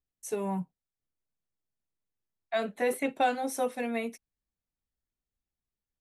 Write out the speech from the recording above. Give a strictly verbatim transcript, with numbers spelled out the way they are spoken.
Isso, antecipando o sofrimento.